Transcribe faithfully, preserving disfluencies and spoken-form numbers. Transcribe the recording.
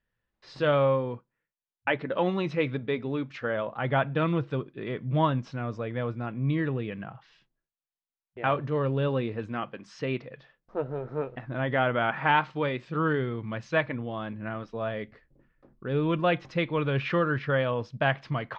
So I could only take the big loop trail. I got done with the, it once, and I was like, that was not nearly enough. Yeah. Outdoor Lily has not been sated. And then I got about halfway through my second one, and I was like, really would like to take one of those shorter trails back to my